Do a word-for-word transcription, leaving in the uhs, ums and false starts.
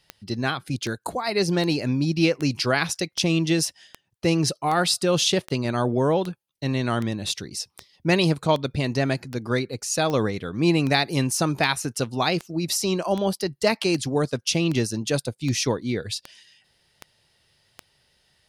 did not feature quite as many immediately drastic changes, things are still shifting in our world and in our ministries. Many have called the pandemic the Great Accelerator, meaning that in some facets of life, we've seen almost a decade's worth of changes in just a few short years.